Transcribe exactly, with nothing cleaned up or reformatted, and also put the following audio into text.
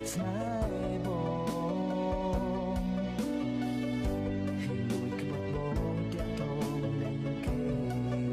在无